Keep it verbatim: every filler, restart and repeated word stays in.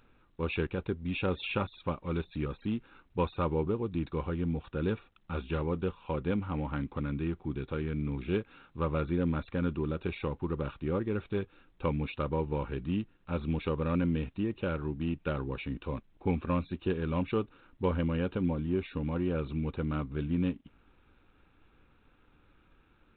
با شرکت بیش از شصت فعال سیاسی با سوابق و دیدگاه‌های مختلف از جواد خادم هماهنگ کننده کودتای نوژه و وزیر مسکن دولت شاپور بختیار گرفته تا مجتبی واحدی از مشاوران مهدی کروبی در واشنگتن. کنفرانسی که اعلام شد با حمایت مالی شماری از متمولین